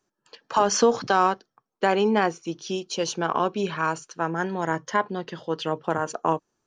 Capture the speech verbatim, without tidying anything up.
پاسخ داد: در این نزدیکی چشمه آبی هست و من مرتب نوک خود را پر از آب